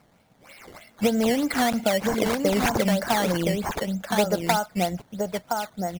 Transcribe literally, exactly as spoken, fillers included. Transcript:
The main campus is based in Cali, the department, the department.